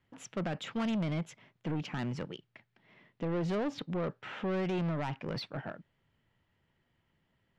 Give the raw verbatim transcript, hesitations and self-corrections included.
for about twenty minutes, three times a week. The results were pretty miraculous for her.